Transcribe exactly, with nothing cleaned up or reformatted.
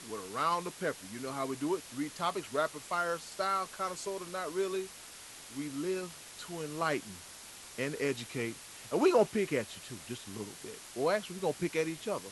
with a round of pepper. You know how we do it. Three topics, rapid fire style, kind of, sort of, not really. We live to enlighten and educate. And we're going to pick at you, too, just a little bit. Or actually, we're going to pick at each other.